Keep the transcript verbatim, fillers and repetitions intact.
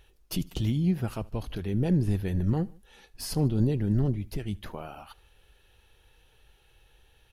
Tite-Live rapporte les mêmes événements sans donner le nom du territoire.